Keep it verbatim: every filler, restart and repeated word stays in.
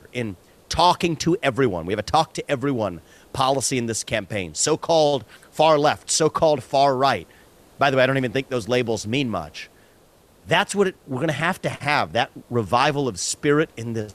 in talking to everyone. We have a talk to everyone policy in this campaign. So-called far left, so-called far right. By the way, I don't even think those labels mean much. That's what it, we're going to have to have, that revival of spirit in this